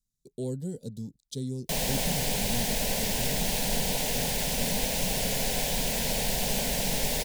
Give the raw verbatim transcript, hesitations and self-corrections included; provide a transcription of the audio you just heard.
order ꯑꯗꯨ ꯆꯌꯣꯜ